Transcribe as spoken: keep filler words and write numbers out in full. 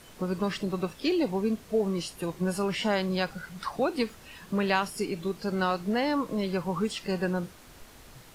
по відношенню до довкілля, бо він повністю не залишає ніяких відходів, меляси йдуть на одне, його гичка йде на